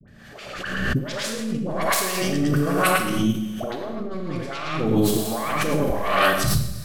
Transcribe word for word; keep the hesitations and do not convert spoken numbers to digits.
Running, walking, and walking are well-known examples of martial arts